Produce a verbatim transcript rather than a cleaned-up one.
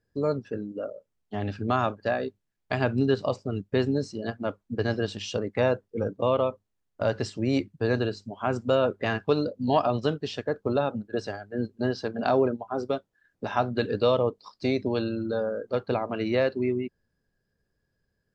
اصلا في ال... يعني في المعهد بتاعي احنا بندرس اصلا البيزنس، يعني احنا بندرس الشركات، الاداره، آه، تسويق، بندرس محاسبه، يعني كل مو- انظمه الشركات كلها بندرسها، يعني بن- بندرس من اول المحاسبه لحد الاداره والتخطيط واداره العمليات وي وي